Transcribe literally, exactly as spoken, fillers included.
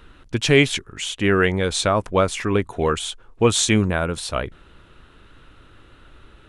The chaser, steering a southwesterly course, was soon out of sight.